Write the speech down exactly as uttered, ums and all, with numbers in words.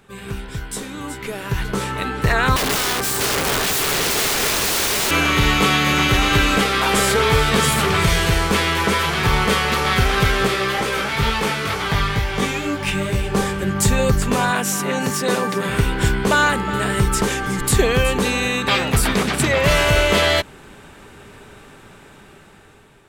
To God, and now my soul is free. You came and took my sins away. My night, you turned it into day.